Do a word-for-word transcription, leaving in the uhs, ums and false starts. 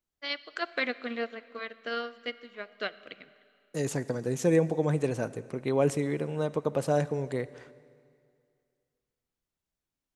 de época, pero con los recuerdos de tu yo actual, por ejemplo. Exactamente, ahí sería un poco más interesante, porque igual si vivir en una época pasada es como que